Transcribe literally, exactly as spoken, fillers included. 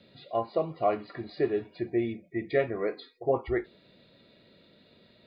are sometimes considered to be degenerate quadrics.